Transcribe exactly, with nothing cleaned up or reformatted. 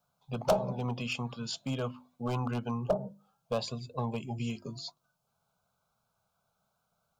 The limitation to the speed of wind-driven vessels and vehicles.